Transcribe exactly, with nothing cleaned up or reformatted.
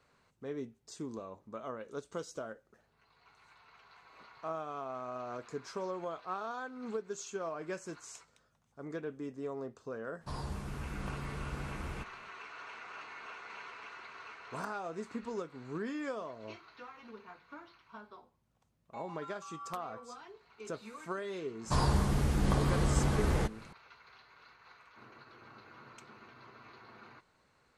Maybe too low, but alright, let's press start. Uh, controller one, on with the show. I guess it's, I'm gonna be the only player. Wow, these people look real. Get started with our first puzzle. Oh my gosh, she talks. One, it's, it's a phrase. I'm gonna spin.